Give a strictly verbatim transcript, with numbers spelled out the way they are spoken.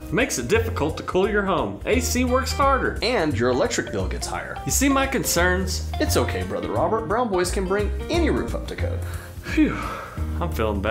Makes it difficult to cool your home. A C works harder. And your electric bill gets higher. You see my concerns? It's okay, Brother Robert. Brown Boys can bring any roof up to code. Phew, I'm feeling better.